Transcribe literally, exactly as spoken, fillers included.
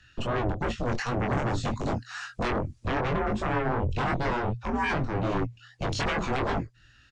저희 먹고 싶은 걸 다 먹어볼 수 있거든. 근데 내가 먹는 것처럼 이렇게 평소에 그 기본 가격은